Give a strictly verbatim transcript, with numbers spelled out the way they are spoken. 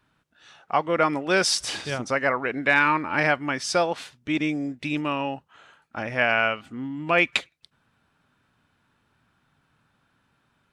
I'll go down the list yeah. since I got it written down. I have myself beating Demo. I have Mike